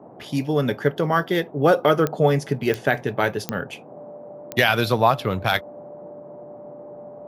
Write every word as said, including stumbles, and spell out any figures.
people in the crypto market, what other coins could be affected by this merge? Yeah, there's a lot to unpack.